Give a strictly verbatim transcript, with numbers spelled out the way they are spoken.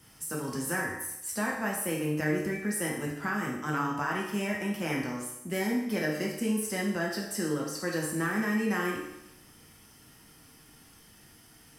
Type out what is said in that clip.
Simple Desserts. Start by saving thirty-three percent with Prime on all body care and candles. Then get a fifteen stem bunch of tulips for just nine ninety-nine.